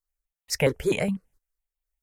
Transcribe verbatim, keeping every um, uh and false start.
Skalpering